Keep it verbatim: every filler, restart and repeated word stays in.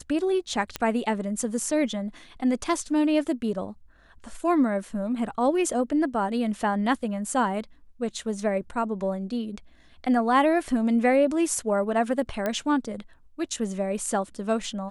speedily checked by the evidence of the surgeon and the testimony of the beadle, the former of whom had always opened the body and found nothing inside, which was very probable indeed, and the latter of whom invariably swore whatever the parish wanted, which was very self-devotional.